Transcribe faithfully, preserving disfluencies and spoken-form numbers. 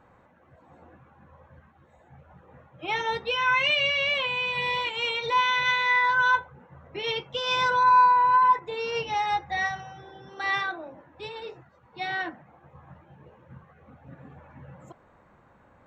ارجعي إلى ربك راضية مرضية